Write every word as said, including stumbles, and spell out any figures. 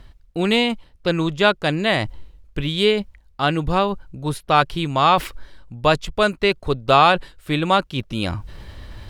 उ'नें तनुजा कन्नै प्रिय, अनुभव, गुस्ताखी माफ, बचपन ते खुद्दार फिल्मां कीतियां।